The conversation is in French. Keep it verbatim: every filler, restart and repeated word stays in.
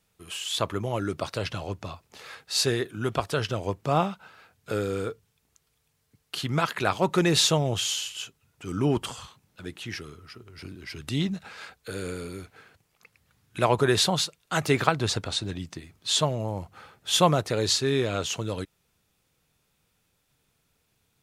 simplement le partage d'un repas. C'est le partage d'un repas euh, qui marque la reconnaissance de l'autre avec qui je, je, je, je dîne, euh, la reconnaissance intégrale de sa personnalité, sans, sans m'intéresser à son origine.